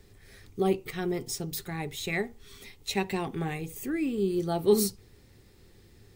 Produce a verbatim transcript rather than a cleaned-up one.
Like, comment, subscribe, share. Check out my three levels